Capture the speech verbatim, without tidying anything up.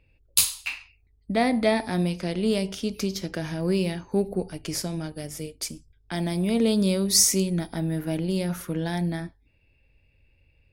Dada amekalia kiti cha kahawia huku akisoma gazeti. Ana nywele nyeusi na amevalia fulana